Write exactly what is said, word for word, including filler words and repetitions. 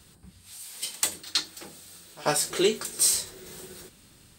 has clicked.